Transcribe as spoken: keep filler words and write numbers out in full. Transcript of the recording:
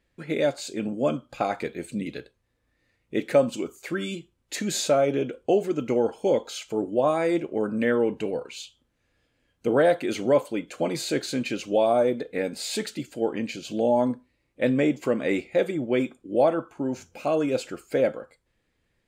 hats in one pocket if needed. It comes with three two-sided over-the-door hooks for wide or narrow doors. The rack is roughly twenty-six inches wide and sixty-four inches long and made from a heavyweight waterproof polyester fabric.